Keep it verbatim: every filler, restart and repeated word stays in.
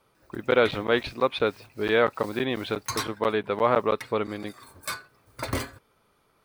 Kui peres on väiksed lapsed või eakamad inimesed, tasub valida vaheplatvormi ning